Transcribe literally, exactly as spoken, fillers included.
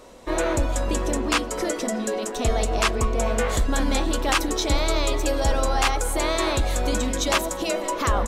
Thinking we could communicate like every day. My man, he got two chains, he let away I sang. Did you just hear how